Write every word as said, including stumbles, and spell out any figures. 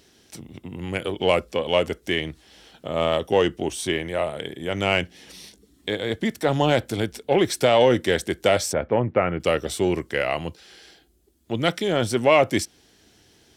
me laitto, laitettiin ää, koipussiin ja, ja näin. Ja, ja pitkään mä ajattelin, että oliko tämä oikeasti tässä, että on tämä nyt aika surkeaa, mutta mut näköjään se vaatisi